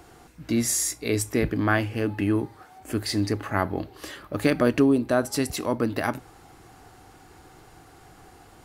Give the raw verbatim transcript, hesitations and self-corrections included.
this step might help you fixing the problem. Okay, by doing that, just open the app